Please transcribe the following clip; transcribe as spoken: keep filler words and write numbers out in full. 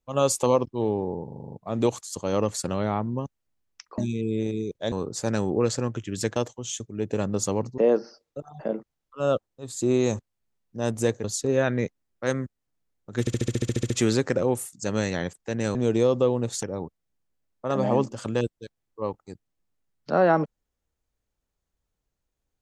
وانا يا اسطى برضه عندي اخت صغيره في ثانويه عامه. إيه، يعني ثانوي اولى ثانوي ما كنتش بذاكر، هتخش كليه الهندسه برضه. ممتاز. حلو. انا نفسي ايه انها تذاكر، بس هي يعني فاهم، ما كنتش كنتش بذاكر قوي في زمان، يعني في الثانيه رياضه ونفس الاول. فانا تمام. حاولت اخليها تذاكر بقى وكده. اه يا عم.